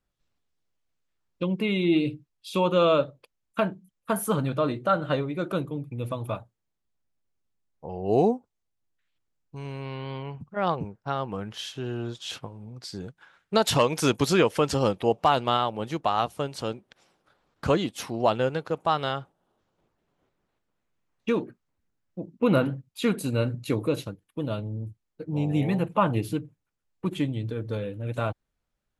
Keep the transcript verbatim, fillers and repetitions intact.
兄弟说的看看似很有道理，但还有一个更公平的方法。哦，嗯，让他们吃橙子。那橙子不是有分成很多瓣吗？我们就把它分成可以除完的那个瓣啊。就不不能，就只能九个橙，不能你里面的哦，瓣也是不均匀，对不对？那个大。